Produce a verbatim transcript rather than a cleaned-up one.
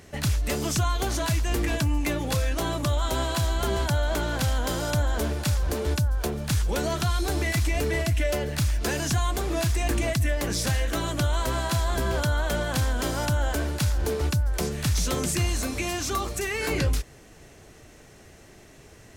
电风扇和晒得更给为了吗？为了俺们别开别开，买的咱们我点给点晒哈那。Schon sie sind gesucht, die